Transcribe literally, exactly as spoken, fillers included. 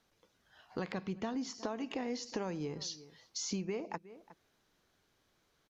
La capital històrica és Troyes, si bé actualment és Atenes.